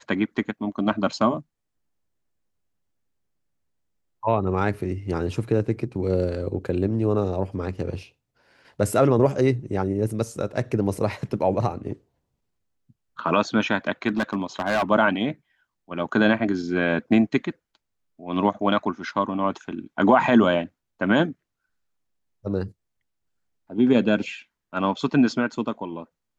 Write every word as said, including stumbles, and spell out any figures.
تجيب تيكت ممكن نحضر سوا. اه انا معاك في دي، يعني شوف كده تيكت و... وكلمني وانا اروح معاك يا باشا. بس قبل ما نروح ايه يعني لازم بس اتاكد المسرحيه تبقى عباره عن ايه. خلاص ماشي، هتأكد لك المسرحية عبارة عن إيه. ولو كده نحجز آه، اتنين تيكت، ونروح وناكل فشار ونقعد في الأجواء حلوة يعني. تمام. تمام. حبيبي يا درش، أنا مبسوط إني سمعت صوتك والله.